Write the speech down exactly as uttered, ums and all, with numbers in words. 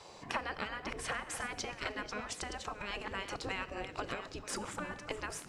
kann an allerdings halbseitig an der Baustelle vorbeigeleitet werden und auch die Zufahrt in das